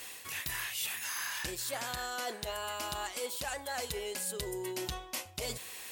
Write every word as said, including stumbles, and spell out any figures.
Ishana, Ishana Yesu.